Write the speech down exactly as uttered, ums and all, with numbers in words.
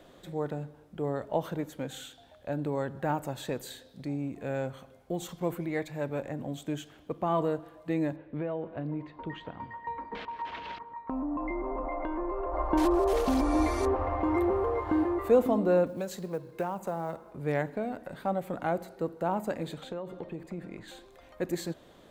worden door algoritmes en door datasets die uh, ons geprofileerd hebben en ons dus bepaalde dingen wel en niet toestaan. Veel van de mensen die met data werken gaan ervan uit dat data in zichzelf objectief is. Het is een